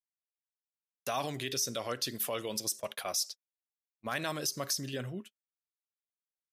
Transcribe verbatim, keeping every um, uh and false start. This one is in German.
Darum geht es in der heutigen Folge unseres Podcasts. Mein Name ist Maximilian Huth.